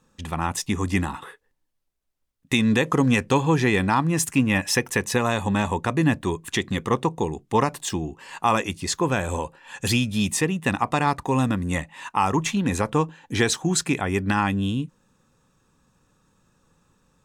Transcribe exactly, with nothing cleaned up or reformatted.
dvanácti hodinách. Tinde, kromě toho, že je náměstkyně sekce celého mého kabinetu, včetně protokolu, poradců, ale i tiskového, řídí celý ten aparát kolem mě a ručí mi za to, že schůzky a jednání